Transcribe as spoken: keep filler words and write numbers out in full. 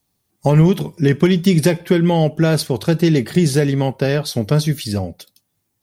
En outre, les politiques actuellement en place pour traiter les crises alimentaires sont insuffisantes.